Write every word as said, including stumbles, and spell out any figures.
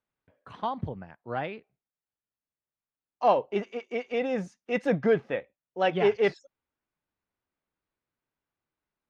compliment, right? Oh, it it it is it's a good thing. Like, it Yes. it's